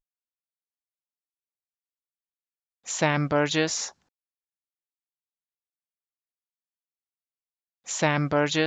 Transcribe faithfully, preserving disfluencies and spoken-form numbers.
Sam Burgess, Sam Burgess.